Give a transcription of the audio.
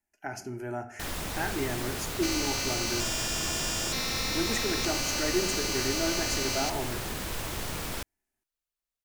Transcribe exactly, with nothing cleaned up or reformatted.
Aston Villa at the Emirates in North London. We're just going to jump straight into it really, no messing about on it.